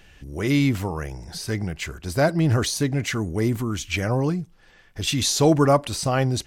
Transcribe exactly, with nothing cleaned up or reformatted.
Wavering signature. Does that mean her signature wavers generally? Has she sobered up to sign this